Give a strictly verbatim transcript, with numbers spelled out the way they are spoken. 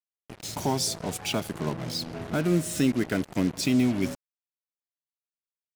cause of traffic robbers. I don't think we can continue with